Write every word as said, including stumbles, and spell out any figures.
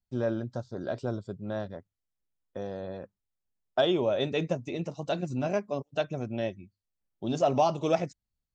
الأكلة اللي انت في الأكلة اللي في دماغك. آه... ايوه، انت انت بت... انت تحط أكلة في دماغك وانا بحط أكلة في دماغي، ونسأل بعض كل واحد